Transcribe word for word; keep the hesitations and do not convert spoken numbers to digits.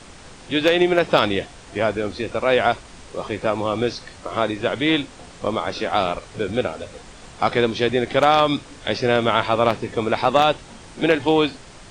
جزئين من الثانية في هذه الأمسية الرائعة وختامها مسك مع هالي زعبيل ومع شعار منالة. هكذا مشاهدينا الكرام عشنا مع حضراتكم لحظات من الفوز